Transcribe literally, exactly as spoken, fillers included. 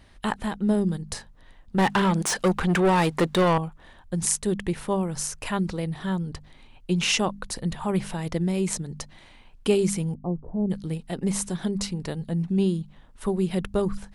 At that moment, my aunt opened wide the door and stood before us, candle in hand, in shocked and horrified amazement, gazing alternately at Mister Huntingdon and me, for we had both